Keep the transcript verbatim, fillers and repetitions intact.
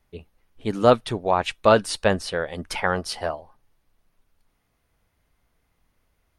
He loved to watch Bud Spencer and Terence Hill.